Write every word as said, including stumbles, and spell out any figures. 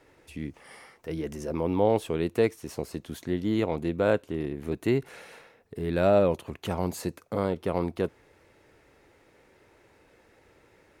Tu, il y a des amendements sur les textes, tu es censé tous les lire, en débattre, les voter. Et là, entre le quarante-sept un et le quarante-quatre